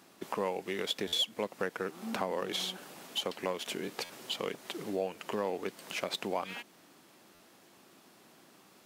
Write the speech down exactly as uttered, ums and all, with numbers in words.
grow because this block breaker tower is so close to it, so it won't grow with just one.